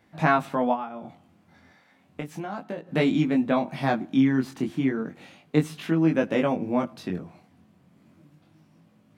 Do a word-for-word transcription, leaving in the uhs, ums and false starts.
path for a while. It's not that they even don't have ears to hear. It's truly that they don't want to.